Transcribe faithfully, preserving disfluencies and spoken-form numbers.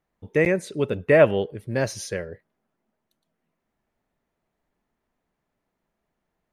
dance with the devil if necessary.